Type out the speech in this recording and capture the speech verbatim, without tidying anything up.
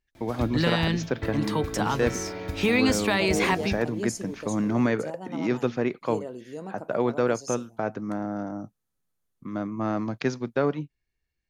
هو أحمد موسى راح learn ليستر and كان talk to كان ثابت others. Hearing و- Australia's happy وساعدهم جدا في إن هم يبقى يفضل فريق قوي. حتى أول دوري أبطال بعد ما ما ما, ما كسبوا الدوري